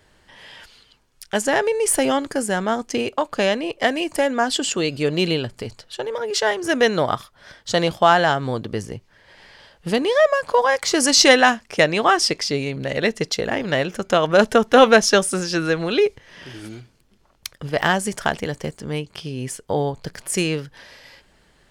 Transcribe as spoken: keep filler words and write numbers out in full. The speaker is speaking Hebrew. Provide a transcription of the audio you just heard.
אז זה היה מין ניסיון כזה, אמרתי, אוקיי, אני, אני אתן משהו שהוא הגיוני לי לתת, שאני מרגישה עם זה בנוח, שאני יכולה לעמוד בזה. ונראה מה קורה כשזה שאלה, כי אני רואה שכשהיא מנהלת את שאלה, היא מנהלת אותו הרבה יותר טוב מאשר שזה מולי. ואז התחלתי לתת דמי כיס, או תקציב,